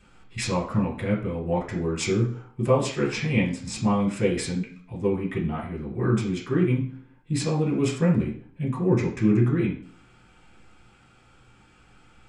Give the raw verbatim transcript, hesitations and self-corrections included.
He saw Colonel Campbell walk towards her with outstretched hands and smiling face, and although he could not hear the words of his greeting, he saw that it was friendly and cordial to a degree.